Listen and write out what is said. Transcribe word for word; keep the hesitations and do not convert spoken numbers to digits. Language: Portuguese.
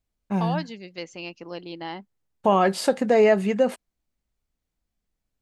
É, pode viver sem aquilo ali, né? pode, só que daí a vida